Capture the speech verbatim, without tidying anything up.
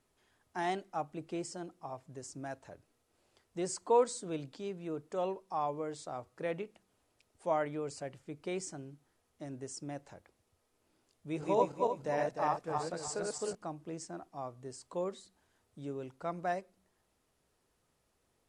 and application of this method. This course will give you twelve hours of credit for your certification in this method. We hope, we hope that, that after successful completion of this course, you will come back